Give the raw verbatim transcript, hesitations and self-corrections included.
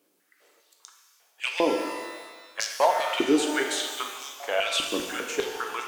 Hello, and welcome to this week's cast from Good Ship Religion.